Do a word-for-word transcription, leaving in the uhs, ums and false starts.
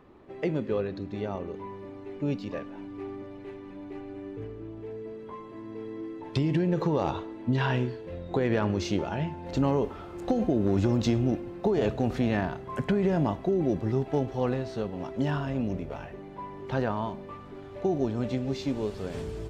အိမ်မပြောတဲ့သူတရားလို့တွေးကြည့်လိုက်ပါဒီအတွင်းတစ်ခုကအများကြီးကွဲပြားမှုရှိပါတယ်ကျွန်တော်တို့ကိုယ့်ကိုယ်ကိုယုံကြည်မှုကိုယ့်ရဲ့ confidence အတွေ့အထဲမှာကိုယ့်ကိုယ်ဘယ်လိုပုံဖော်လဲဆိုတော့အများကြီးမူတည်ပါတယ်ဒါကြောင့်ကိုယ့်ကိုယုံကြည်မှုရှိဖို့ဆိုရင်